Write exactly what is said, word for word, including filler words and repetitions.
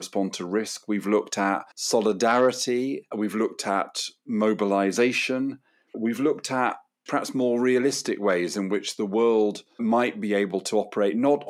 respond to risk. We've looked at solidarity. We've looked at mobilization. We've looked at perhaps more realistic ways in which the world might be able to operate, not